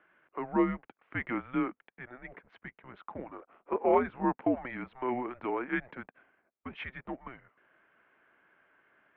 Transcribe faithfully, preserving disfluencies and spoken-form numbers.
A robed figure lurked in an inconspicuous corner. Her eyes were upon me as Moa and I entered, but she did not move.